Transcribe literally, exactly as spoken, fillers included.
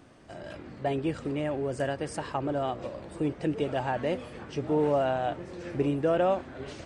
بنگی خونه وزارت صحه ملا خوین تم تیده هده جبو بریندارا